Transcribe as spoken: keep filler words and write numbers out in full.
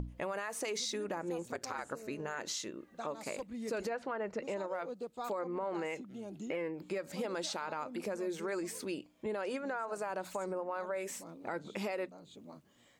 And when I say shoot, I mean photography, not shoot. Okay. So just wanted to interrupt for a moment and give him a shout out because it was really sweet. You know, even though I was at a Formula One race or headed